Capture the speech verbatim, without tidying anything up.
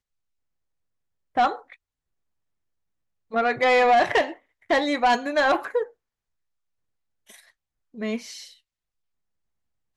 تمر. المرة الجاية بقى خل... خلي يبقى عندنا أول. ماشي.